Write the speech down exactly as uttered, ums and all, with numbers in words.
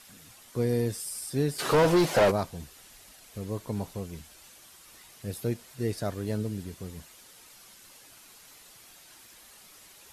Pues es hobby, trabajo. Lo veo como hobby. Estoy desarrollando un videojuego.